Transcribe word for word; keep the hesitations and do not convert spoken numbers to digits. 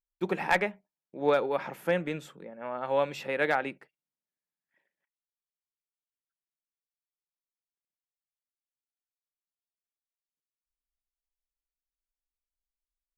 ادوك الحاجه و- وحرفيا بينسوا، يعني هو هو مش هيراجع عليك.